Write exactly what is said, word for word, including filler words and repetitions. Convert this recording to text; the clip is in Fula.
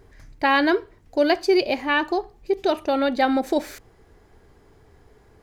tanam ko lacciri e haako hittortono jamma fof